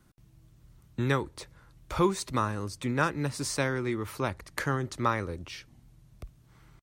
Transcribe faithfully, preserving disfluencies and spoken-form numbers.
Note: post miles do not necessarily reflect current mileage.